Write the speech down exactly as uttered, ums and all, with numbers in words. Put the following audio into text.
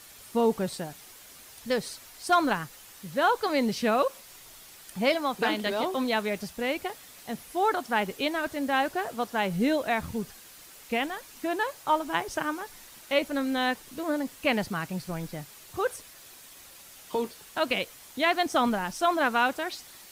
focussen. Dus Sandra, welkom in de show. Helemaal fijn dat je, om jou weer te spreken. En voordat wij de inhoud induiken, wat wij heel erg goed kennen, kunnen, allebei samen, even een, uh, doen we een kennismakingsrondje. Goed? Goed. Oké, okay. Jij bent Sandra. Sandra Wouters.